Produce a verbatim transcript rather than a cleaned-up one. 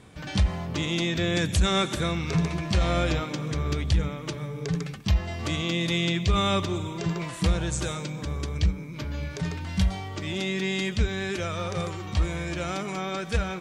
Bir takımdayam biri babu farzanım, biri bırak bırak